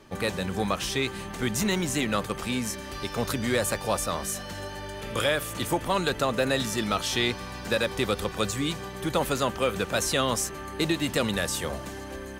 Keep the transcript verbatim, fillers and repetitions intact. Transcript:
La conquête d'un nouveau marché peut dynamiser une entreprise et contribuer à sa croissance. Bref, il faut prendre le temps d'analyser le marché, d'adapter votre produit, tout en faisant preuve de patience et de détermination.